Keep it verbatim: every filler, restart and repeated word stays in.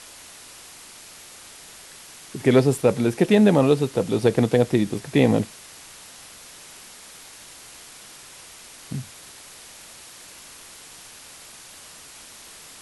Es que los staples, ¿qué tienen de malo los staples? O sea, que no tenga tiritos, ¿qué tiene de malo?